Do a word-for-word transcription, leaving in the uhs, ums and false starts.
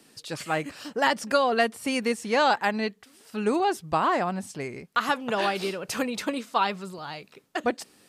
It's just like, let's go, let's see this year. And it flew us by, honestly. I have no idea what twenty twenty-five was like. But